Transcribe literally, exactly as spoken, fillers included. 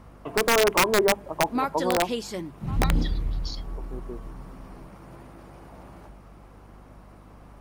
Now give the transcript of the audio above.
Chỗ tôi có người chưa? À, có, Mark có người location. Không? Okay, okay.